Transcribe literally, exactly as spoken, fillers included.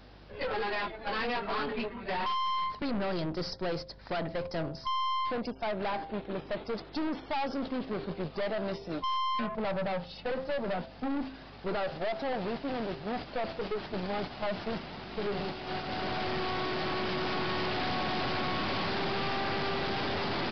Three million displaced flood victims. twenty-five lakh people affected. two thousand people could be dead or missing. People are without shelter, without food, without water, waiting on the rooftops of these submerged houses to relieve.